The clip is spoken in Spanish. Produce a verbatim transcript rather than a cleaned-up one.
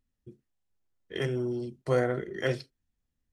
el poder, el